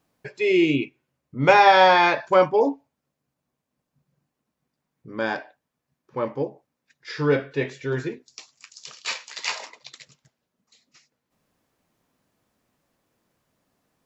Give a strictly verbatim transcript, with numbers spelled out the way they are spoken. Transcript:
fifty, Matt Puempel. Matt Puempel. Triptychs jersey.